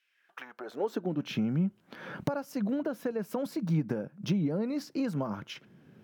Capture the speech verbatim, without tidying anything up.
Clippers no segundo time, para a segunda seleção seguida de Giannis e Smart.